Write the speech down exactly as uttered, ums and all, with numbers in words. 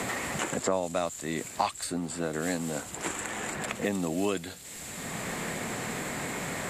It's all about the auxins that are in the in the wood.